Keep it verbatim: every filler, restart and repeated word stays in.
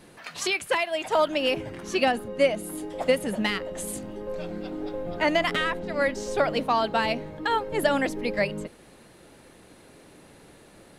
She excitedly told me, she goes, this, this is Max. And then afterwards, shortly followed by, oh, his owner's pretty great too.